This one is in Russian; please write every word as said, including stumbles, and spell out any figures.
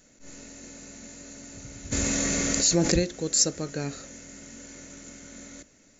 смотреть кот в сапогах